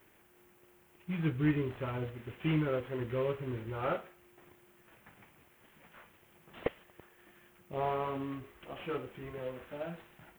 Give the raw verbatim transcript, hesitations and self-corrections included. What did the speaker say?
He's a breeding size, but the female that's going to go with him is not. Um, I'll show the female real fast.